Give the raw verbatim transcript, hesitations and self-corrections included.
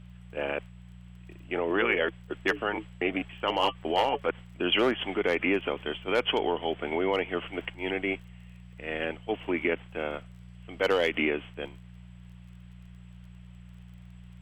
that, you know, really are, are different, maybe some off the wall, but there's really some good ideas out there. So that's what we're hoping. We want to hear from the community and hopefully get uh, some better ideas than